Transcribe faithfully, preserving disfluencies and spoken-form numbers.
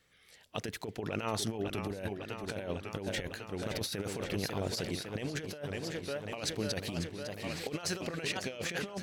A teďko podle nás dvou to bude Karel Rouček. Na to si ve Fortuně ale sadit nemůžete, nemůžete, alespoň zatím. Od nás je to pro dnešek všechno.